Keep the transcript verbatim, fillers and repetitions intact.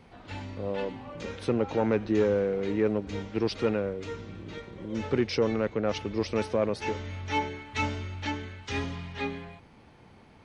crne komedije, jednog društvene priče o nekoj našoj društvenoj stvarnosti.